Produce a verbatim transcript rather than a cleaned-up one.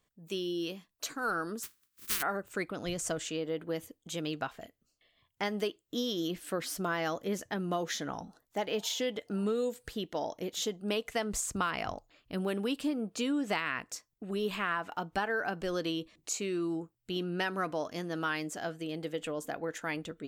the terms are frequently associated with Jimmy Buffett. And the E for smile is emotional, that it should move people. It should make them smile. And when we can do that, we have a better ability to be memorable in the minds of the individuals that we're trying to